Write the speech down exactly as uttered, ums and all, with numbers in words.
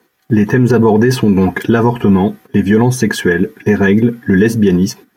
Les thèmes abordés sont donc l'avortement, les violences sexuelles, les règles, le lesbianisme...